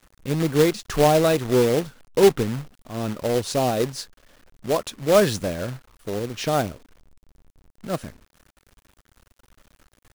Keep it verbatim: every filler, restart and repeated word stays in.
In the great twilight world, open on all sides, what was there for the child? Nothing.